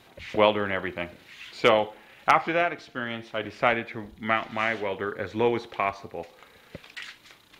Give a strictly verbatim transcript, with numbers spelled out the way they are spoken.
welder and everything. So after that experience, I decided to mount my welder as low as possible.